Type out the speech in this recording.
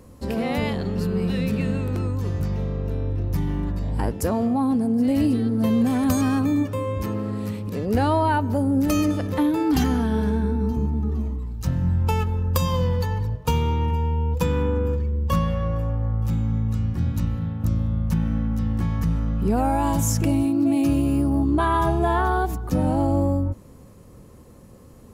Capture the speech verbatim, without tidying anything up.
Can you? I don't wanna leave now. You know I believe in how. You're asking me, will my love grow?